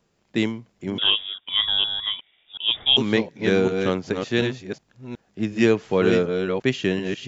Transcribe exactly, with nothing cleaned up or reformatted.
team to make the transaction easier for the patient.